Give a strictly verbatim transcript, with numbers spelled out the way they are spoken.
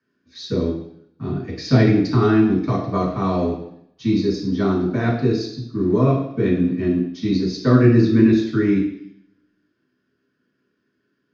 So, uh, exciting time. We've talked about how Jesus and John the Baptist grew up and, and Jesus started his ministry.